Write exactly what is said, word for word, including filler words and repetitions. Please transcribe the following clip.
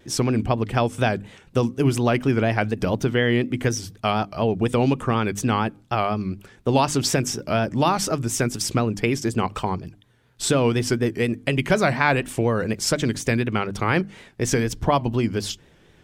someone in public health that the, it was likely that I had the Delta variant because uh, oh, with Omicron, it's not um, the loss of sense, uh, loss of the sense of smell and taste is not common. So they said that, and, and because I had it for an, such an extended amount of time, they said it's probably this